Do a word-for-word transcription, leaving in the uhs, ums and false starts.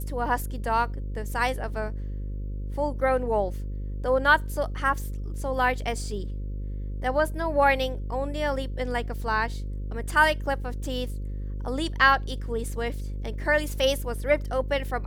to a husky dog the size of a full-grown wolf, though not so, half so large as she. There was no warning, only a leap in like a flash, a metallic clip of teeth, a leap out equally swift, and Curly's face was ripped open from